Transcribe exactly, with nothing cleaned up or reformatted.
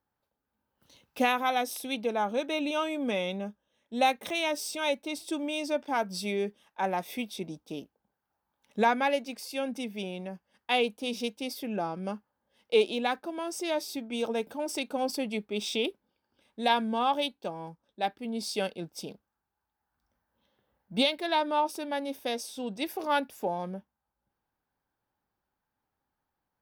Car à la suite de la rébellion humaine, la création a été soumise par Dieu à la futilité. La malédiction divine a été jetée sur l'homme et il a commencé à subir les conséquences du péché, la mort étant la punition ultime. Bien que la mort se manifeste sous différentes formes,